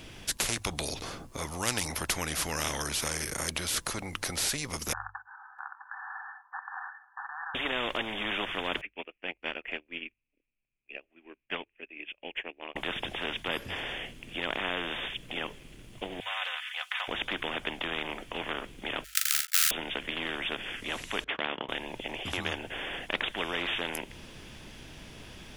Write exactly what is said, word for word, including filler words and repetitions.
capable of running for twenty-four hours. I, I just couldn't conceive of that. You know, unusual for a lot of people to think that, okay, we, you know, we were built for these ultra-long distances, but, you know, as, you know, a lot of, you know, countless people have been doing over, you know, thousands of years of, you know, foot travel and, and human exploration,